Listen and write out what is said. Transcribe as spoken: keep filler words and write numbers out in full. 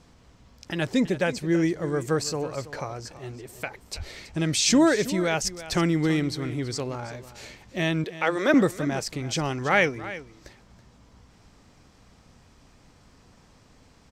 And I think that that's really a reversal of cause and effect. And I'm sure if you asked Tony Williams when he was alive, and I remember from asking John Riley,